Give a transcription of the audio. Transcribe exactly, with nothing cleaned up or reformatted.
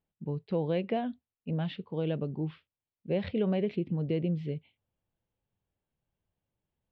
באותו רגע עם מה שקורה לה בגוף, ואיך היא לומדת להתמודד עם זה.